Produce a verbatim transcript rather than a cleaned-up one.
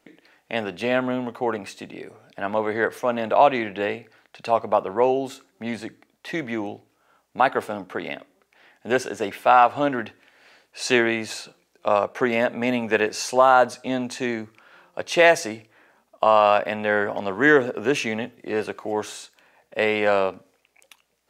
and the Jam Room Recording Studio. And I'm over here at Front End Audio today to talk about the Rolls Music Tubule microphone preamp. And this is a five hundred series uh, preamp, meaning that it slides into a chassis, uh, and there on the rear of this unit is, of course, a uh,